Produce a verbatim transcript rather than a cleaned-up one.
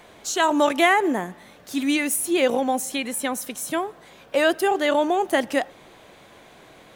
Charles Morgan, qui lui aussi est romancier de science-fiction et auteur des romans tels que